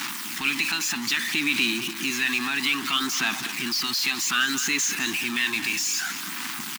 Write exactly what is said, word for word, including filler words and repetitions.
Political subjectivity is an emerging concept in social sciences and humanities.